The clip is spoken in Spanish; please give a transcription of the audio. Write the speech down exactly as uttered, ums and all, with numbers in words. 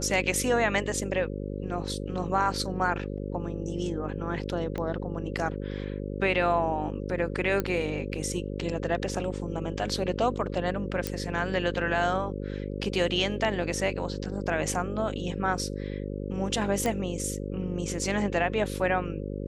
O sea que sí, obviamente siempre nos, nos va a sumar como individuos, ¿no? Esto de poder comunicar. Pero, pero creo que, que sí, que la terapia es algo fundamental, sobre todo por tener un profesional del otro lado que te orienta en lo que sea que vos estás atravesando. Y es más, muchas veces mis, mis sesiones de terapia fueron